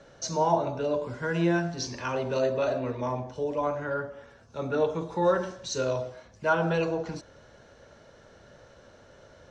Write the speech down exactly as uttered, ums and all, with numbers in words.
Small umbilical hernia, just an outie belly button where mom pulled on her umbilical cord. So not a medical concern.